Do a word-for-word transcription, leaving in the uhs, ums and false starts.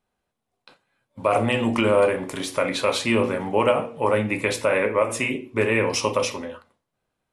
Barne nukleoaren kristalizazio denbora oraindik ez da ebatzi bere osotasunean.